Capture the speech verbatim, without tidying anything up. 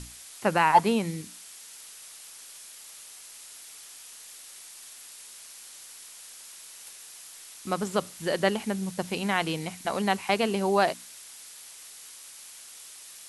فبعدين ما بالظبط ده اللي احنا متفقين عليه، ان احنا قلنا الحاجة اللي هو